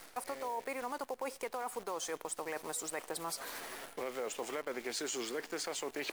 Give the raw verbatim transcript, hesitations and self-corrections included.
Αυτό το πύρινο μέτωπο που έχει και τώρα φουντώσει, όπως το βλέπουμε στους δέκτες μας. Βεβαίως, το βλέπετε και εσείς στους δέκτες σας ότι έχει